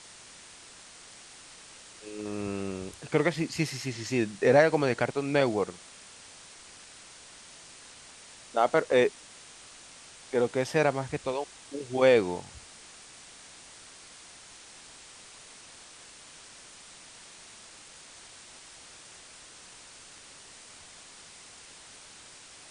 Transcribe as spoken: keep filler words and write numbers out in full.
Mm, creo que sí, sí, sí, sí, sí, sí. Era como de Cartoon Network. No, pero eh, creo que ese era más que todo un juego.